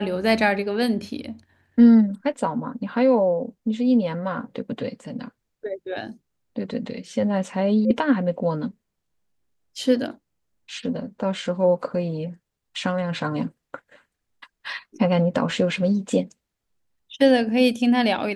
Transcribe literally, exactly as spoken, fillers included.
留在这儿这个问题。嗯，还早嘛，你还有你是一年嘛，对不对？在那儿，对对，对对对，现在才一半还没过呢。是的，是的，到时候可以商量商量，看看你导师有什么意见。是的，可以听他聊一